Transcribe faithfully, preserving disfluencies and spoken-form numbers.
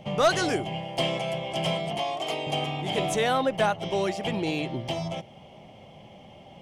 Boogaloo! You can tell me about the boys you've been meeting.